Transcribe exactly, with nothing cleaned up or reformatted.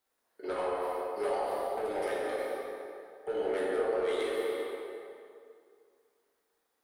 No, no, un momento. Un momento, oye.